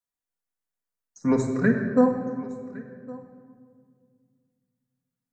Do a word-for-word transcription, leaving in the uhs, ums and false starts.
Sullo stretto?